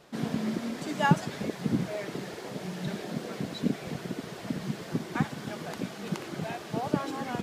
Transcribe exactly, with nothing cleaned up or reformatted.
two thousand? Hold on, hold on.